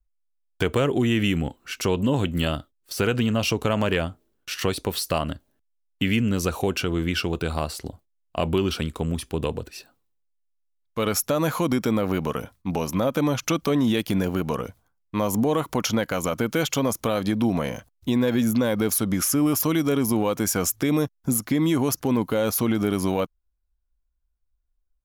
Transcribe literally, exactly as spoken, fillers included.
Тепер уявімо, що одного дня всередині нашого крамаря щось повстане, і він не захоче вивішувати гасло, аби лишень комусь подобатися. Перестане ходити на вибори, бо знатиме, що то ніякі не вибори. На зборах почне казати те, що насправді думає, і навіть знайде в собі сили солідаризуватися з тими, з ким його спонукає солідаризувати